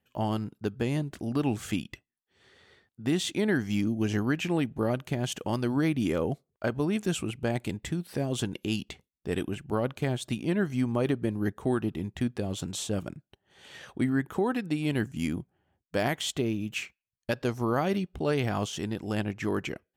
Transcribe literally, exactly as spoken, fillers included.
on the band Little Feat. This interview was originally broadcast on the radio. I believe this was back in two thousand eight that it was broadcast. The interview might have been recorded in two thousand seven. We recorded the interview backstage at the Variety Playhouse in Atlanta, Georgia.